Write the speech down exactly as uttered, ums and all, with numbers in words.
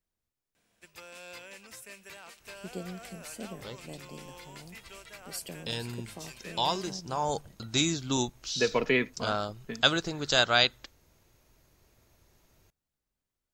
He didn't consider mending the hole. The stones and could fall through all this now, these loops, uh, everything which I write